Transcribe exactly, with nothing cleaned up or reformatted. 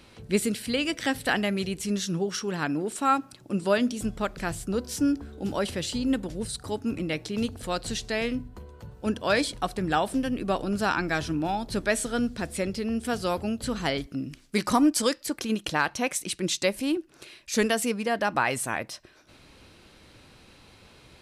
Wir sind Pflegekräfte an der Medizinischen Hochschule Hannover und wollen diesen Podcast nutzen, um euch verschiedene Berufsgruppen in der Klinik vorzustellen und euch auf dem Laufenden über unser Engagement zur besseren Patientinnenversorgung zu halten. Willkommen zurück zu Klinik Klartext. Ich bin Steffi. Schön, dass ihr wieder dabei seid.